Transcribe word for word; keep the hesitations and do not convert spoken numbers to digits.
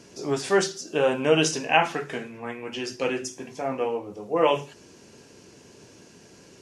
It was first uh, noticed in African languages, but it's been found all over the world.